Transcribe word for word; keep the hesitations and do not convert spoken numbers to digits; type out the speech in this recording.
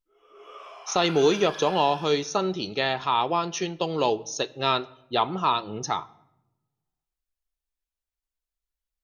細妹約咗我去新田嘅下灣村東路食晏飲下午茶。